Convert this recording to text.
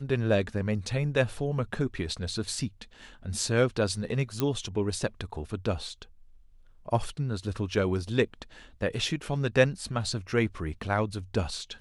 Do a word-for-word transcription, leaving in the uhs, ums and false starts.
and leg they maintained their former copiousness of seat, and served as an inexhaustible receptacle for dust. Often, as little Joe was licked, there issued from the dense mass of drapery clouds of dust,